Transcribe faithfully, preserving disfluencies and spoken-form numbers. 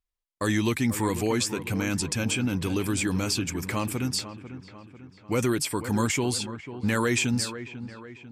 Are you looking for a voice that commands attention and delivers your message with confidence? Whether it's for commercials, narrations,